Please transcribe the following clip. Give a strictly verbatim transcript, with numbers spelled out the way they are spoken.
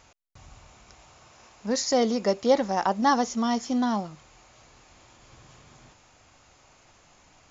Высшая лига первая одна восьмая финала